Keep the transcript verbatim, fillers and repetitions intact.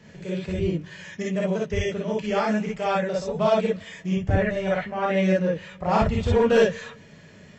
നിന്റെ മുഖത്തേക്ക് നോക്കി ആനന്ദിക്കാനുള്ള സൗഭാഗ്യം നീ തരണേ റഹ്മാനേ എന്ന് പ്രാർത്ഥിച്ചുകൊണ്ട്